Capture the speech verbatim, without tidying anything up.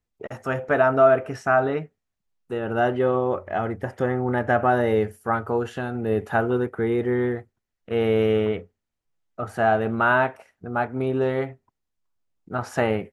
Estoy esperando a ver qué sale. De verdad, yo ahorita estoy en una etapa de Frank Ocean, de Tyler, the Creator, eh, o sea, de Mac, de Mac Miller. No sé,